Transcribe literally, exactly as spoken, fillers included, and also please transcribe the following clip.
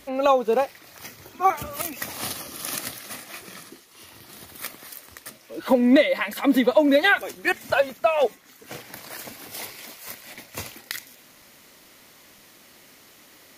lâu rồi đấy. Không nể hàng xóm gì với ông đấy nhá. Mày biết tay tao.